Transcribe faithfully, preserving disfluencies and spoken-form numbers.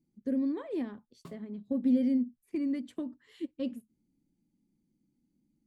durumun var ya işte hani hobilerin senin de çok eks